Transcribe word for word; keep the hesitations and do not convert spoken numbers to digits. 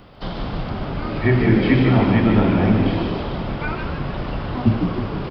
refletir na vida da gente.